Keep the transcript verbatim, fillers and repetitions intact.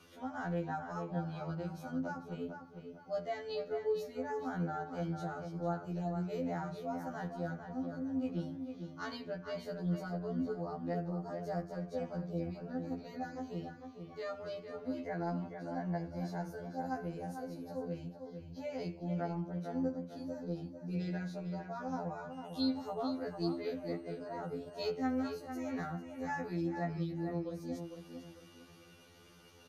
क्षण आलेला पाहून यमदेव संतापले व त्यांनी प्रभू श्रीरामांना त्यांच्या सुरुवातीला दिलेल्या आश्वासनाची आठवण करून दिली आणि प्रत्यक्ष तुमचा बंधू आपल्या दोघांच्या चर्चेमध्ये विघ्न ठरलेला आहे, त्यामुळे तुम्ही त्याला मृत्यूदंडाचे शासन करावे असे सुचवले। हे ऐकून राम प्रचंड दुःखी झाले। दिलेला शब्द पाळावा की भावाप्रती प्रेम व्यक्त करावे हे त्यांना सुचेना। त्यावेळी त्यांनी गुरु वसिष्ठ